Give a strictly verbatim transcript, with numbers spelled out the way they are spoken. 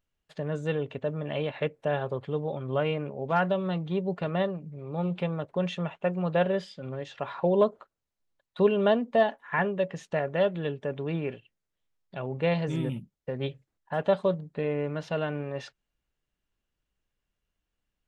تنزل الكتاب من اي حتة، هتطلبه اونلاين، وبعد ما تجيبه كمان ممكن ما تكونش محتاج مدرس انه يشرحهولك، طول ما انت عندك استعداد للتدوير او جاهز امم للحتة دي. هتاخد آه، مثلا